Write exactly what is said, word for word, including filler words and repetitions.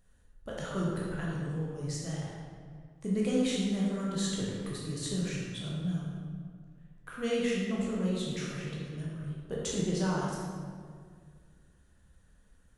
But the home companion were always there. The negation never understood because the assertion was unknown. Creation not a raisin treasure to the memory, but to his eyes.